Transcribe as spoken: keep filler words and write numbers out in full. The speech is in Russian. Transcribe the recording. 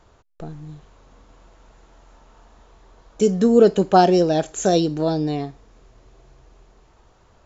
ты дура тупорылая овца ебаная